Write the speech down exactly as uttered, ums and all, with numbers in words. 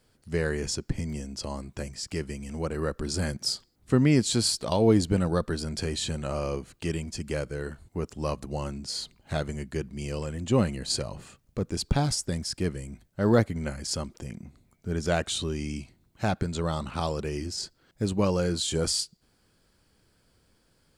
various opinions on Thanksgiving and what it represents. For me, it's just always been a representation of getting together with loved ones, having a good meal, and enjoying yourself. But this past Thanksgiving, I recognized something that is actually happens around holidays, as well as just